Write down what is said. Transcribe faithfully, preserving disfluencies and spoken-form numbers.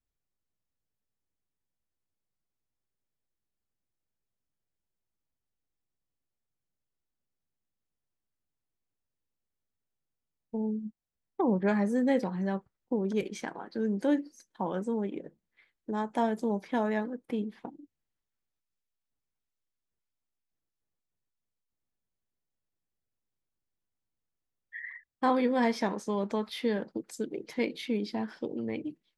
嗯，那我觉得还是那种还是要过夜一下吧，就是你都跑了这么远，然后到了这么漂亮的地方。然后我原本还想说，都去了胡志明，可以去一下河内。